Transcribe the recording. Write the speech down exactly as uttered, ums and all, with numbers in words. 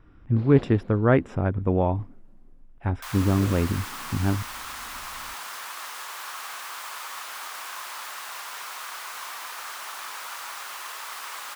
And which is the right side of the wall? Asked the young lady.